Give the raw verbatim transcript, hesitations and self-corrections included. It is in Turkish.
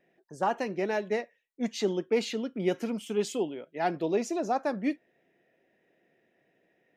zaten genelde üç yıllık, beş yıllık bir yatırım süresi oluyor. Yani dolayısıyla zaten büyük